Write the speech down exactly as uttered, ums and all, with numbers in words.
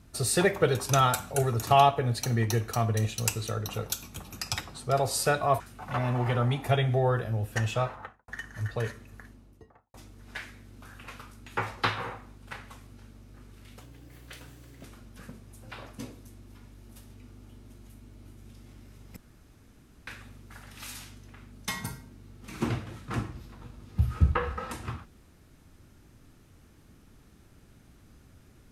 It's acidic, but it's not over the top, and it's going to be a good combination with this artichoke. So that'll set off, and we'll get our meat cutting board, and we'll finish up and plate.